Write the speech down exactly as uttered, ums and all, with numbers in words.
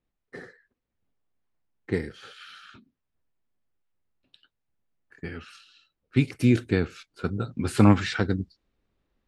كاف. كاف. في كتير كاف تصدق، بس انا مفيش حاجه دي.